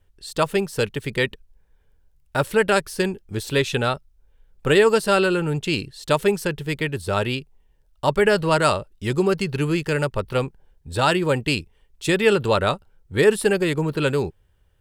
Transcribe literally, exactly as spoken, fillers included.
stuffing certificate, aflatoxin విశ్లేషణ, ప్రయోగశాలల నుంచి stuffing certificate జారీ, అపెడా ద్వారా ఎగుమతి ధృవీకరణ పత్రం జారీ వంటి చర్యల ద్వారా వేరుశెనగ ఎగుమతులను